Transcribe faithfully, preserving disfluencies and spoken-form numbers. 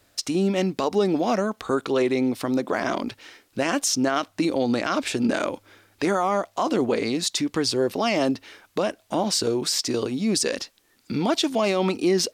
steam and bubbling water percolating from the ground. That's not the only option, though. There are other ways to preserve land, but also still use it. Much of Wyoming is